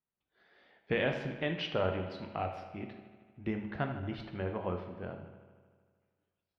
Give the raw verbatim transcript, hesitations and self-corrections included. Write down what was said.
Wer erst im Endstadium zum Arzt geht, dem kann nicht mehr geholfen werden.